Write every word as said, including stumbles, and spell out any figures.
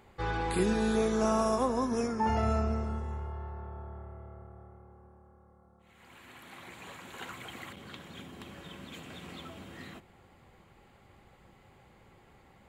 كل العمر